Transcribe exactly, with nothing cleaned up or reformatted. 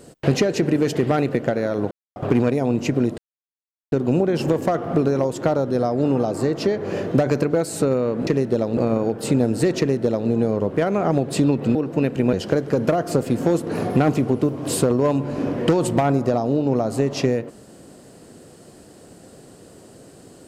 În ceea ce privește banii pe care a alocat Primăria Municipiului Târgu Mureș, vă fac de la o scară de la unu la zece. Dacă trebuia să cele de la, obținem zece lei de la Uniunea Europeană, am obținut, nu îl pune Primăria. Cred că drag să fi fost, n-am fi putut să luăm toți banii de la unu la zece.